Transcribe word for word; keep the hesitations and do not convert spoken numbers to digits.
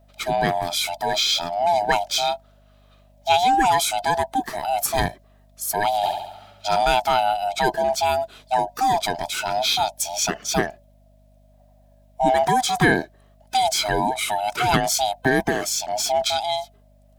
却背后许多神秘未知。也因为有许多的不可预测，所以人类对于宇宙空间有各种的诠释及想象。我们都知道，地球属于太阳系八大行星之一，